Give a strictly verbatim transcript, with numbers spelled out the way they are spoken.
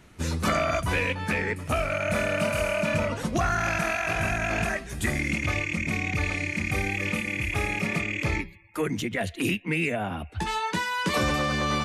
Perfectly pearl white teeth. Couldn't you just eat me up?